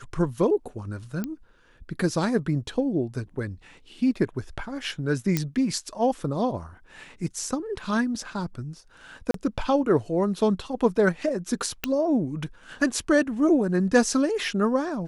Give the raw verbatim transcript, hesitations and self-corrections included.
to provoke one of them, because I have been told that when heated with passion, as these beasts often are, it sometimes happens that the powder horns on top of their heads explode and spread ruin and desolation around.